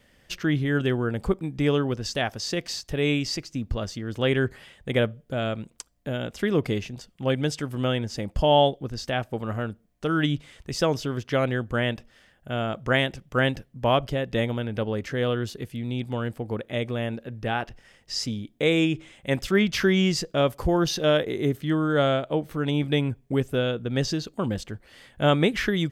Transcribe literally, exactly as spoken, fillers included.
history here. They were an equipment dealer with a staff of six. Today, sixty plus years later, they got a, um, uh, three locations, Lloydminster, Vermilion, and Saint Paul, with a staff of over one hundred thirty. They sell and service John Deere, Brandt, uh, Brandt, Brent, Bobcat, Dangelman, and double A trailers. If you need more info, go to agland dot c a. And Three Trees, of course, uh, if you're uh, out for an evening with uh, the missus or mister, uh, make sure you